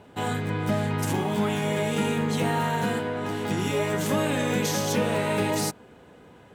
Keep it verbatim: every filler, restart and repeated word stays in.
Твоє ім'я є вище.